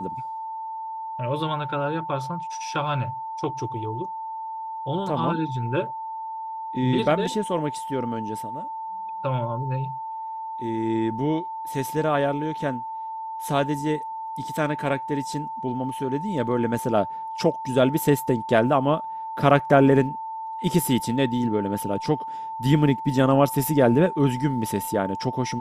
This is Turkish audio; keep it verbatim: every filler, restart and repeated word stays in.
Yani o zamana kadar yaparsan şahane. Çok çok iyi olur. Onun Tamam. haricinde Ee, bir ben bir de şey sormak istiyorum önce sana. tamam abi ne? Ee, bu sesleri ayarlıyorken sadece iki tane karakter için bulmamı söyledin ya, böyle mesela çok güzel bir ses denk geldi ama karakterlerin ikisi için de değil, böyle mesela çok demonik bir canavar sesi geldi ve özgün bir ses, yani çok hoşuma